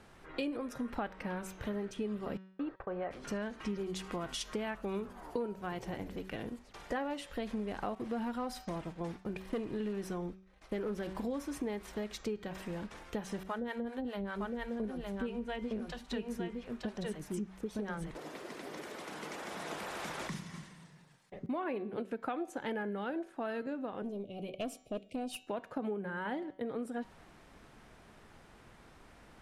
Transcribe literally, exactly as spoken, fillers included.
In unserem Podcast präsentieren wir euch die Projekte, die den Sport stärken und weiterentwickeln. Dabei sprechen wir auch über Herausforderungen und finden Lösungen. Denn unser großes Netzwerk steht dafür, dass wir voneinander lernen, voneinander und uns gegenseitig unterstützen. Gegenseitig unterstützen. Das seit siebzig Jahren. Moin und willkommen zu einer neuen Folge bei unserem R D S-Podcast Sport Kommunal in unserer